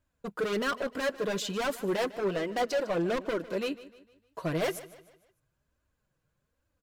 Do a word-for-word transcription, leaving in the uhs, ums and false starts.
युक्रेना उपरांत रशिया फुडें पोलंडाचेर हल्लो करतली, खरेंच?